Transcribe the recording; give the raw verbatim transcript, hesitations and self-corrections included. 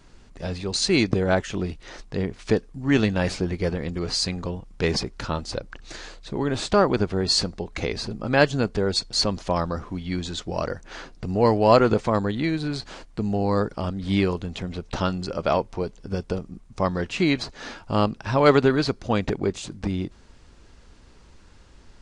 as you'll see, they're actually they fit really nicely together into a single basic concept. So we're going to start with a very simple case. Imagine that there's some farmer who uses water. The more water the farmer uses, the more um, yield in terms of tons of output that the farmer achieves. Um, however, there is a point at which the